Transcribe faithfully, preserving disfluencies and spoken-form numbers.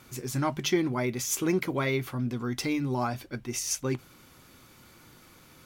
as an opportune way to slink away from the routine life of this sleep.